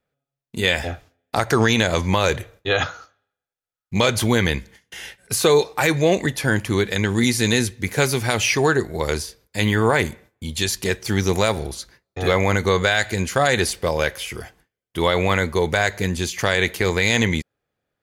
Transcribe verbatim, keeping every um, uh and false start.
Yeah. yeah. Ocarina of Mud. Yeah. Mud's Women. So I won't return to it. And the reason is because of how short it was. And you're right. You just get through the levels. Yeah. Do I want to go back and try to spell extra? Do I want to go back and just try to kill the enemies?